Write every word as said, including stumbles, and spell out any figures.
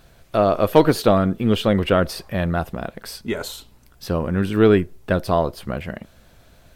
uh, focused on English language arts and mathematics. Yes. So, and it was really, that's all it's measuring.